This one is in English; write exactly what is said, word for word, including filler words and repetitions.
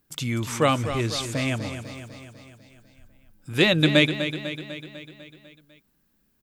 to you from his family. Then to make